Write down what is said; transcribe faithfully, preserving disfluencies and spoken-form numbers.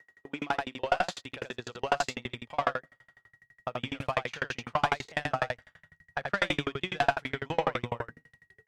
we might be blessed, because it is a blessing to be part of a unified church in Christ. And I, I pray you would do that for your glory, Lord.